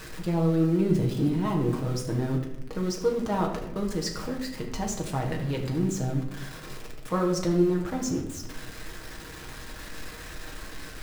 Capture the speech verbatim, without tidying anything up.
Galloway knew that he had enclosed the note. There was little doubt that both his clerks could testify that he had done so, for it was done in their presence.